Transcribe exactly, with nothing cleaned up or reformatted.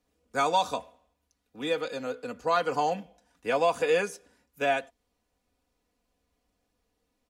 The halacha, we have a, in, a, in a private home, the halacha is that